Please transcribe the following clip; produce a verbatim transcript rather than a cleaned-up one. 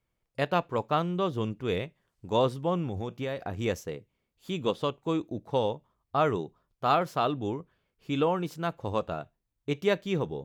এটা প্ৰকাণ্ড জন্তুৱে গছ-বন মহতিয়াই আহি আছে সি গছতকৈ ওখ আৰু তাৰ ছালবোৰ শিলৰ নিচিনা খহটা এতিয়া কি হব